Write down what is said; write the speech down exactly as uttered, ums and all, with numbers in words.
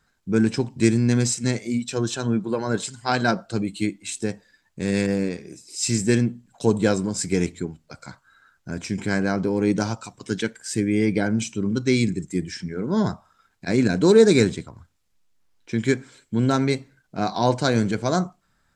böyle çok derinlemesine iyi çalışan uygulamalar için hala tabii ki işte e, sizlerin kod yazması gerekiyor mutlaka. E, çünkü herhalde orayı daha kapatacak seviyeye gelmiş durumda değildir diye düşünüyorum ama ya ileride oraya da gelecek ama. Çünkü bundan bir altı ay önce falan